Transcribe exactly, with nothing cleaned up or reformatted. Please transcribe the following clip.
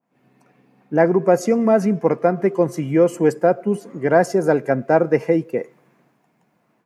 La agrupación más importante consiguió su estatus gracias al cantar de Heike.